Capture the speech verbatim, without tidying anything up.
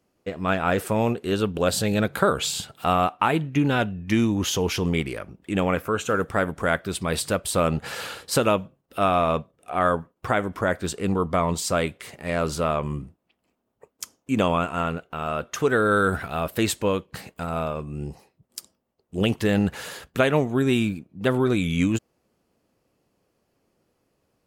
my iPhone is a blessing and a curse. Uh, I do not do social media. You know, when I first started private practice, my stepson set up uh, our private practice Inward Bound Psych as, um, you know, on, on uh, Twitter, uh, Facebook, um, LinkedIn, but I don't really, never really use